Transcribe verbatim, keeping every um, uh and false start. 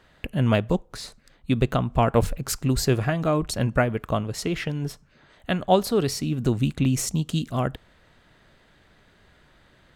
and my books. You become part of exclusive hangouts and private conversations, and also receive the weekly Sneaky Art